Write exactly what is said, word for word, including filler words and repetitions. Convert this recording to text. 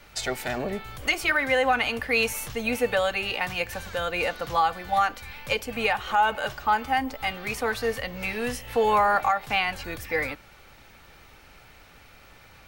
Astro family. This year we really want to increase the usability and the accessibility of the blog. We want it to be a hub of content and resources and news for our fans who experience.